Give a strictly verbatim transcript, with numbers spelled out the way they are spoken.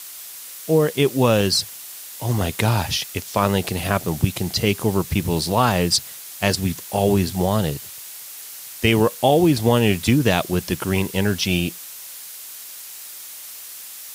Or it was, oh my gosh, it finally can happen. We can take over people's lives as we've always wanted. They were always wanting to do that with the green energy